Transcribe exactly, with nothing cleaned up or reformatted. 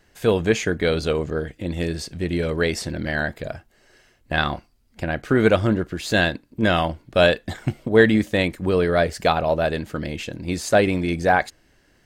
Phil Vischer goes over in his video Race in America. Now, can I prove it one hundred percent? No, but where do you think Willie Rice got all that information? He's citing the exact